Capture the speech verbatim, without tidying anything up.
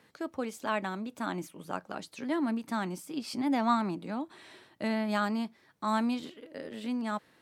Polislerden bir tanesi uzaklaştırılıyor ama bir tanesi işine devam ediyor. Ee, yani amirin yaptığı